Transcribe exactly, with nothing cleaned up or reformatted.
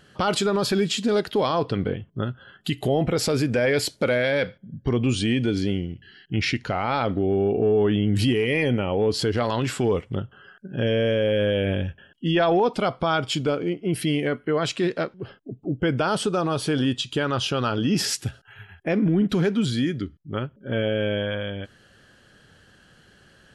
parte da nossa elite intelectual também, né? Que compra essas ideias pré-produzidas em, em Chicago ou, ou em Viena, ou seja lá onde for, né? É... E a outra parte, da, enfim, eu acho que o pedaço da nossa elite que é nacionalista é muito reduzido, né? É...